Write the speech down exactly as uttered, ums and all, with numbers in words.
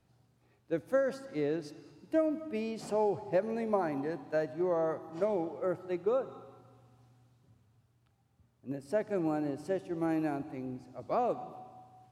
The first is, don't be so heavenly minded that you are no earthly good. And the second one is, set your mind on things above,